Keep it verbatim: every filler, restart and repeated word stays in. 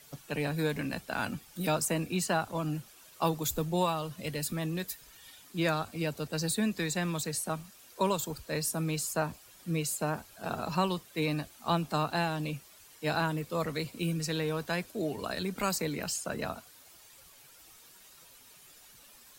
bakteria hyödynnetään. Ja sen isä on Augusto Boal, edesmennyt. Ja, ja tota, se syntyi semmoisissa olosuhteissa, missä, missä äh, haluttiin antaa ääni ja äänitorvi ihmisille, joita ei kuulla, eli Brasiliassa. Ja